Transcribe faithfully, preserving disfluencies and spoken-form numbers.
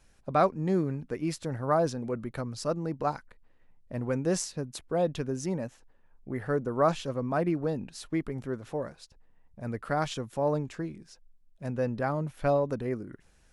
About noon the eastern horizon would become suddenly black, and when this had spread to the zenith, we heard the rush of a mighty wind sweeping through the forest, and the crash of falling trees, and then down fell the deluge.